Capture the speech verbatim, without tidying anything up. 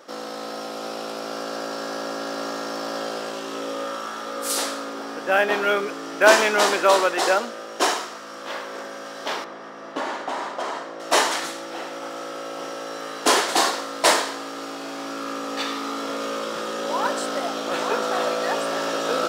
The dining room, dining room is already done.